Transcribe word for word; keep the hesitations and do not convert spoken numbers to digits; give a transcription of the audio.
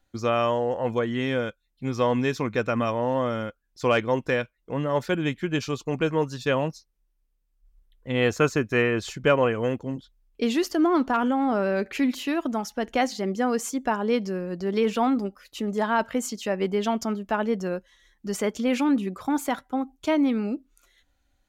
nous a en, envoyé, euh, qui nous a emmenés sur le catamaran, euh, sur la Grande Terre. On a en fait vécu des choses complètement différentes. Et ça, c'était super dans les rencontres. Et justement, en parlant euh, culture, dans ce podcast, j'aime bien aussi parler de, de légendes. Donc, tu me diras après si tu avais déjà entendu parler de, de cette légende du grand serpent Kanemou.